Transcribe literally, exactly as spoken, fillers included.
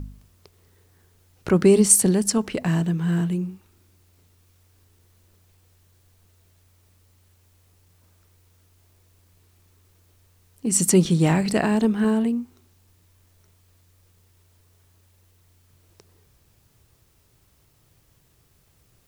Probeer eens te letten op je ademhaling. Is het een gejaagde ademhaling?